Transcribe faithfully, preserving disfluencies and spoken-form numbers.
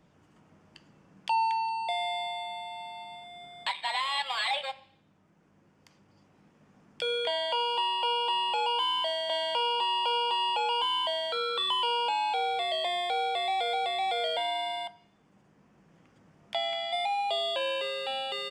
Assalamualaikum.